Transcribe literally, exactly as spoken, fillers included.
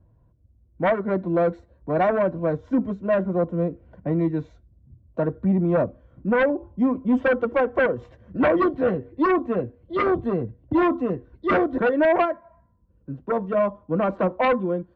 Mario Kart Deluxe, but I wanted to play Super Smash Bros. Ultimate, and they just started beating me up. No, you you start the fight first. No, you did. You did. You did. You did. You did. You did. You know what? Since both of y'all will not stop arguing,